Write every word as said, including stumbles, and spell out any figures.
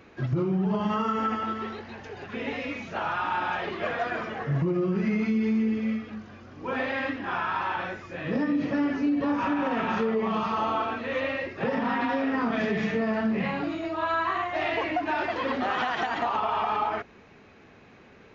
The one desire believe when I say then fancy that's the message behind the announcement. Tell me why ain't nothing hard.